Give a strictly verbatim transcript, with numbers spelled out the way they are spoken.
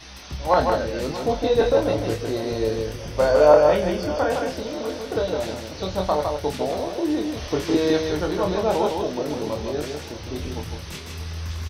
Olha, eu desconfiaria também, porque a início parece assim muito estranho, né? Se você fala que ficou bom, porque eu já vi uma mesa roxa com o mano uma vez, porque tipo,